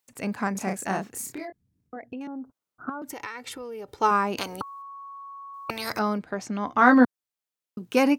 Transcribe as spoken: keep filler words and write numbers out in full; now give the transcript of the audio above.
in context of spirit and how to actually apply and in your own personal armor. Get